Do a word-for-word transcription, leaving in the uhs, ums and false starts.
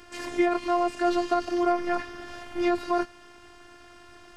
экспертного, скажем так, уровня. Не